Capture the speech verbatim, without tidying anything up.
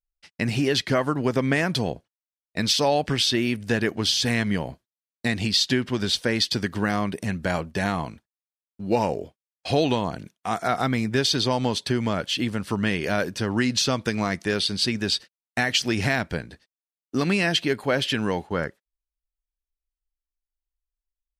and he is covered with a mantle. And Saul perceived that it was Samuel, and he stooped with his face to the ground and bowed down. Whoa, hold on. I, I mean, this is almost too much, even for me, uh, to read something like this and see this actually happened. Let me ask you a question real quick.